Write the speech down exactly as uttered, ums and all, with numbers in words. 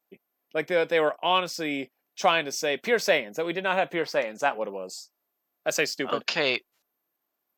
Like they, they were honestly trying to say pure Saiyans, that we did not have pure Saiyans. That what it was. I say stupid. Okay.